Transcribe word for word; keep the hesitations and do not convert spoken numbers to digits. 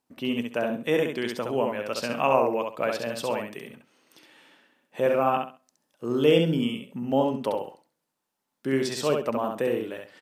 kiinnittäen erityistä huomiota sen alaluokkaiseen sointiin. Herra Lemi Monto pyysi soittamaan teille